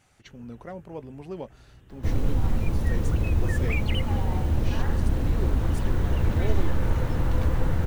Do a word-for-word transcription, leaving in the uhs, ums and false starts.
Чому не окремо проводили? Можливо, тому що ми цей басейн.